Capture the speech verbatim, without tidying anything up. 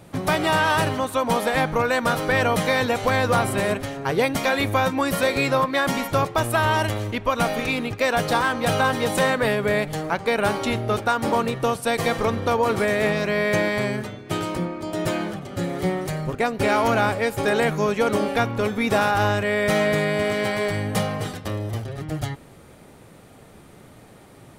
No somos de problemas, pero ¿qué le puedo hacer? Allá en Califas muy seguido me han visto pasar, y por la finiquera Chambia también se me ve. A qué ranchito tan bonito sé que pronto volveré, porque aunque ahora esté lejos yo nunca te olvidaré.